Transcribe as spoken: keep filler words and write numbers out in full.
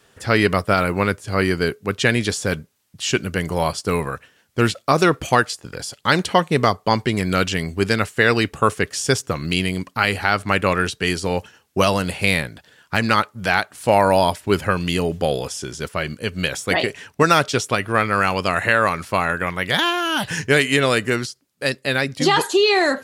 tell you about that, I wanted to tell you that what Jenny just said shouldn't have been glossed over. There's other parts to this. I'm talking about bumping and nudging within a fairly perfect system, meaning I have my daughter's basal well in hand. I'm not that far off with her meal boluses if I if missed. Like right. We're not just like running around with our hair on fire going like, ah, you know, like it was, and, and I do just here.